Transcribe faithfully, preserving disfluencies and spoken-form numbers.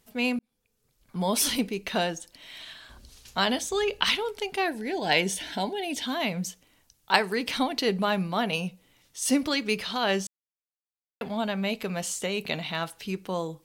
me, mostly because honestly, I don't think I realized how many times I recounted my money simply because I didn't want to make a mistake and have people